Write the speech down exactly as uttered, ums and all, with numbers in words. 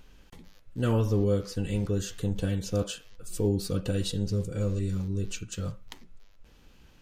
No other works in English contain such full citations of earlier literature.